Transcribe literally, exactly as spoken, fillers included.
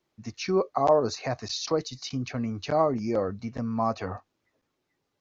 The two hours had stretched into an entire year didn't matter.